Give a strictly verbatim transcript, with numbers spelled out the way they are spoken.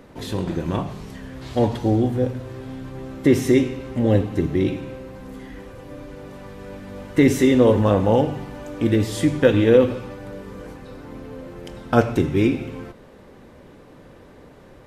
de gamma, on trouve T C moins T B. T C normalement il est supérieur à T B.